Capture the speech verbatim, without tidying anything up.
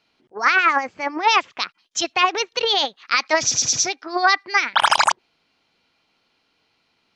Вау, смс-ка! Читай быстрей, а то шикотно!